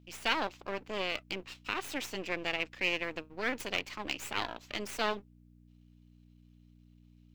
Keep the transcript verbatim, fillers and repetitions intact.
myself or the imposter syndrome that I've created or the words that I tell myself. And so